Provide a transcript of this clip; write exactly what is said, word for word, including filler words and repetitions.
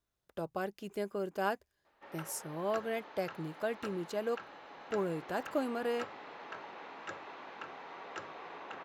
लॅपटॉपार कितें करतात तें सगळें टॅक्निकल टिमीचे लोक पळयतात खंय मरे?